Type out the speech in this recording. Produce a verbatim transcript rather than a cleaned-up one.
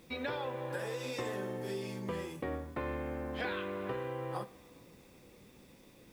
You know, they envy me.